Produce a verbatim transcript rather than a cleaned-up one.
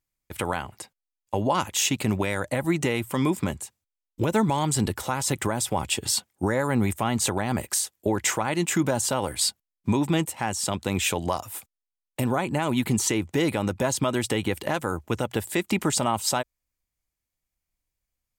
Shift around. A watch she can wear every day for movement. Whether mom's into classic dress watches, rare and refined ceramics, or tried and true bestsellers, Movement has something she'll love. And right now you can save big on the best Mother's Day gift ever with up to fifty percent off site.